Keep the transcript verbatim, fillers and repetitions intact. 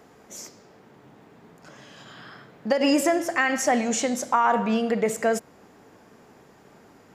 The reasons and solutions are being discussed.